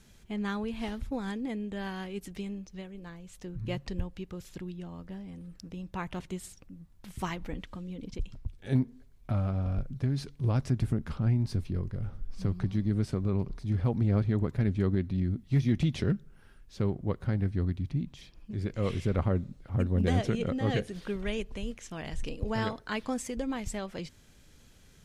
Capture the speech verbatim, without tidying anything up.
And now we have one, and uh, it's been very nice to mm-hmm. get to know people through yoga and being part of this vibrant community. And uh, there's lots of different kinds of yoga. So mm-hmm. could you give us a little, could you help me out here? What kind of yoga do you, because you're a teacher, so what kind of yoga do you teach? Is it, oh, is that a hard hard one to no, answer? You, no, oh, okay. It's great. Thanks for asking. Well, okay. I consider myself a